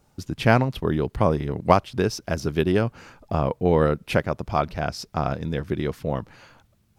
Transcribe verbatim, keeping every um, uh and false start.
the channels where you'll probably watch this as a video uh, or check out the podcast uh, in their video form.